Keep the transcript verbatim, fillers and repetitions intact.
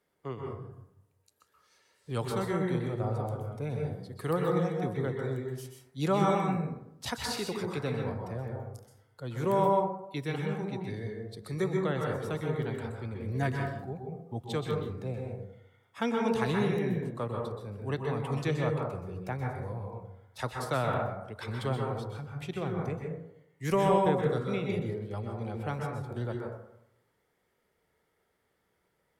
음. 역사 교육 얘기가 나와서 그런데 이제 그런 얘기를 할 때 우리가 늘 이런 착시도 갖게 되는 것 같아요. 그러니까 유럽이든 한국이든 이제 근대 국가에서 역사 교육이라는 게 갖고 있는 맥락이 있고 목적이 있는데 한국은 단일 국가로 어쨌든 오랫동안 존재해왔기 때문에 이 땅에서 자국사를 강조하는 것이 필요한데 유럽에 우리가 흔히 얘기하는 영국이나 프랑스나 독일 같은